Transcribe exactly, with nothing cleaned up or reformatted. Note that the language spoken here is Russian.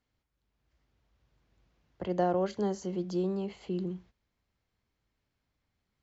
придорожное заведение фильм